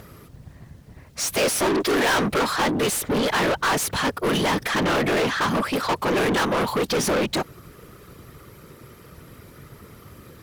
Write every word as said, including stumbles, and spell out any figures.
ষ্টেচনটো ৰামপ্ৰসাদ বিস্মিল আৰু আছফাক উল্লাহ খানৰ দৰে সাহসীসকলৰ নামৰ সৈতে জড়িত।